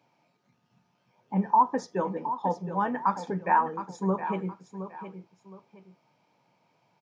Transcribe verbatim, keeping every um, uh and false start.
An office building called One Oxford Valley is located.